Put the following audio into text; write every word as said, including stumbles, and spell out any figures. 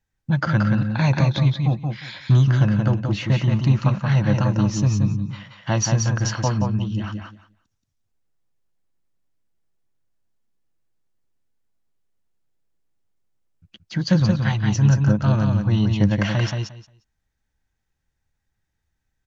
那可能爱到最后，你可能都不确定对方爱的到底是你，还是那个超能力呀。就这种爱，你真的得到了，你会觉得开心。